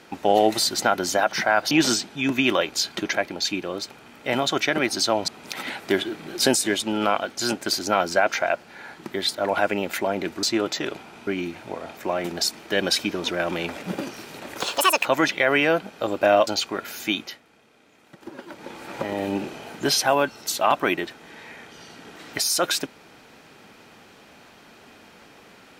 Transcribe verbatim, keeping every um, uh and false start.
bulbs. It's not a zap trap. It uses U V lights to attract the mosquitoes, and also generates its own. There's since there's not this, this is not a zap trap. There's I don't have any flying C O two free or flying dead mosquitoes around me. This has a coverage area of about one thousand square feet, and this is how it's operated. It sucks to